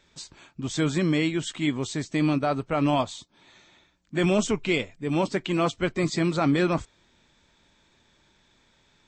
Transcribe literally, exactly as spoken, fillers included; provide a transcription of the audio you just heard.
dos seus e-mails que vocês têm mandado para nós. Demonstra o quê? Demonstra que nós pertencemos à mesma